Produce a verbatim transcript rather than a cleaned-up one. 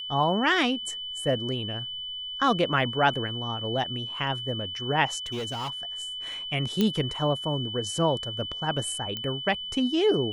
"All right," said Lena. "I'll get my brother-in-law to let me have them addressed to his office, and he can telephone the result of the plebiscite direct to you."